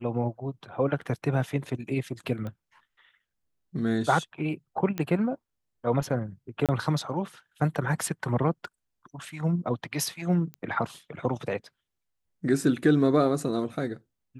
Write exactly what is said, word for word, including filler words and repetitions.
لو موجود هقول لك ترتيبها فين في الايه في الكلمه. بعد ماشي. ايه كل كلمه، لو مثلا الكلمه من خمس حروف فانت معاك ست مرات تقول فيهم او تجس فيهم الحرف الحروف بتاعتها. جس الكلمة بقى مثلا أول حاجة.